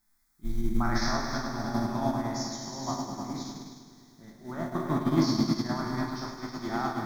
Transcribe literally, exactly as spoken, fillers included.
E Marechal Rondon é esse soma por isso. É, o ecoturismo, que é um evento que já foi criado